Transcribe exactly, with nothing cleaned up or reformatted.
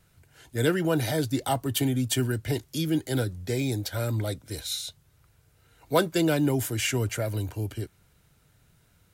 that everyone has the opportunity to repent even in a day and time like this. One thing I know for sure, Traveling Pulpit,